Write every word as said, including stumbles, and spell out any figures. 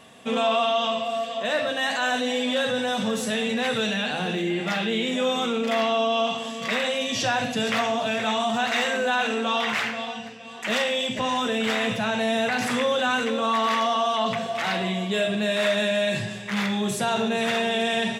ابن علی ابن حسین ابن علی ولی الله. ای شرط لا اله الا الله، ای پاره تن رسول الله. علی ابن موسی ابن